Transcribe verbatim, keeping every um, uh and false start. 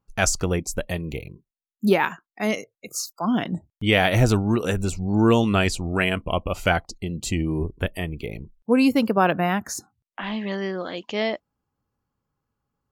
escalates the end game. Yeah, it's fun. Yeah, it has a real, it has this real nice ramp up effect into the end game. What do you think about it, Max? I really like it.